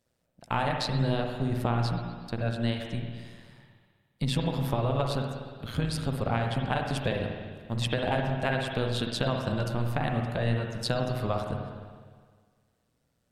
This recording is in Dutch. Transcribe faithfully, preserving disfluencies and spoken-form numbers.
Ajax in de goede fase, twintig negentien. In sommige gevallen was het gunstiger voor Ajax om uit te spelen. Want die spelen uit en thuis speelden ze hetzelfde. En dat van Feyenoord kan je dat hetzelfde verwachten.